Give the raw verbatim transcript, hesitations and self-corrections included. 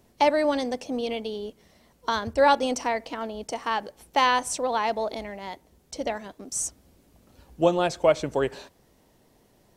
everyone in the community um, throughout the entire county to have fast, reliable internet to their homes. One last question for you.